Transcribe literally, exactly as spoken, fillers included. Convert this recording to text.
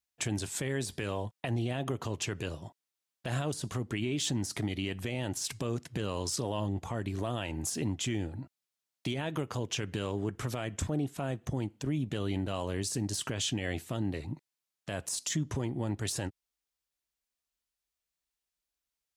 Veterans Affairs Bill and the Agriculture Bill. The House Appropriations Committee advanced both bills along party lines in June. The Agriculture Bill would provide twenty-five point three billion dollars in discretionary funding. That's two point one percent